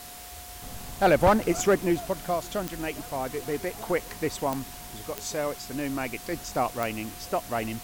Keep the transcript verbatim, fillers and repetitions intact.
Hello everyone, it's Red News Podcast two hundred eighty-five. It'll be a bit quick this one because we've got to sell. It's the new mag. It did start raining, it stopped raining,